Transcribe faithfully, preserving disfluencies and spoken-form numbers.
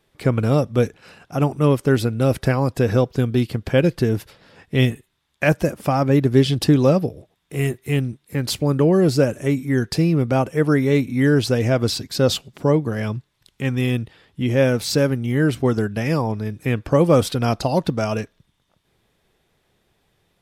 coming up, but I don't know if there's enough talent to help them be competitive in, at that five A Division two level. And, and, and Splendora is that eight-year team. About every eight years they have a successful program, and then you have seven years where they're down, and, and Provost and I talked about it.